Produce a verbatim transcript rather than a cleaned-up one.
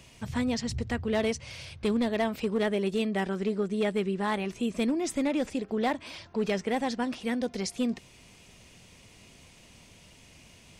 Hazañas espectaculares de una gran figura de leyenda, Rodrigo Díaz de Vivar, el Cid, en un escenario circular cuyas gradas van girando trescientos